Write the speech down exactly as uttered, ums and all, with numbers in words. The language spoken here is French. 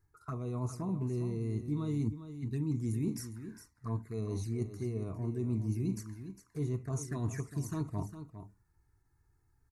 travailler ensemble et imagine, deux mille dix-huit, donc euh, j'y étais euh, en deux mille dix-huit et j'ai passé en Turquie cinq ans.